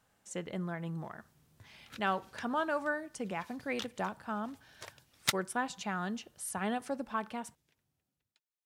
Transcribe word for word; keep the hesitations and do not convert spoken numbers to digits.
in learning more. Now, come on over to gaffin creative dot com forward slash challenge, sign up for the podcast